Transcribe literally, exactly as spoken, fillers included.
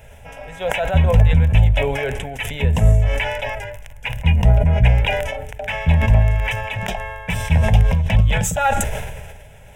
It's just that I don't deal with people who wear two-face. You start.